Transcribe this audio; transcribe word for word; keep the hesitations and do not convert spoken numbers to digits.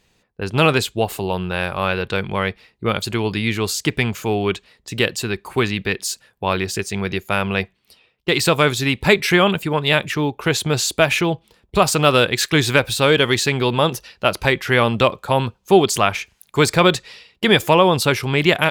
There's none of this waffle on there either, don't worry. You won't have to do all the usual skipping forward to get to the quizzy bits while you're sitting with your family. Get yourself over to the Patreon if you want the actual Christmas special, plus another exclusive episode every single month. That's patreon.com forward slash quiz cupboard. Give me a follow on social media at